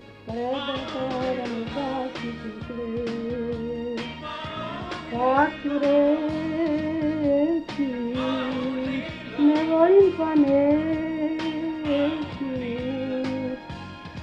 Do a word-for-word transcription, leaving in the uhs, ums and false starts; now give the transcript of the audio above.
Ne voy